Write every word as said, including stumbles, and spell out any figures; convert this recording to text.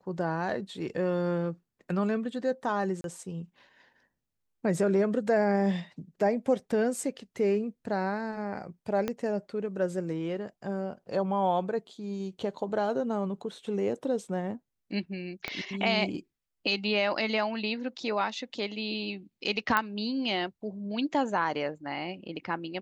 faculdade, ãh, eu não lembro de detalhes assim, mas eu lembro da, da importância que tem para para a literatura brasileira. ãh, é uma obra que, que é cobrada no, no curso de letras, né? Uhum. É, E ele é, ele é um livro que eu acho que ele, ele caminha por muitas áreas, né? Ele caminha